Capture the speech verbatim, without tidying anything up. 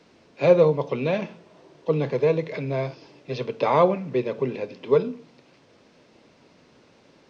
هذا هو ما قلناه. قلنا كذلك أن يجب التعاون بين كل هذه الدول